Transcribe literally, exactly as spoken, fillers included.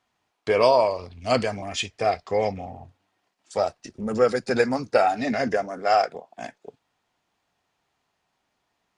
Però noi abbiamo una città a Como, infatti, come voi avete le montagne, noi abbiamo il lago, ecco.